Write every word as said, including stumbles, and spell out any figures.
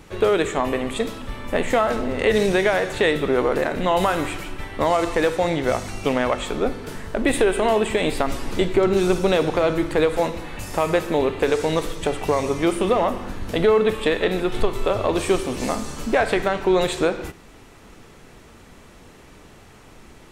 Öyle şu an benim için. Yani şu an elimde gayet şey duruyor böyle yani normalmiş. Normal bir telefon gibi artık durmaya başladı. Bir süre sonra alışıyor insan. İlk gördüğünüzde bu ne, bu kadar büyük telefon, tablet mi olur, telefonu nasıl tutacağız kulağımıza diyorsunuz ama gördükçe elinizde tuta tuta alışıyorsunuz buna. Gerçekten kullanışlı.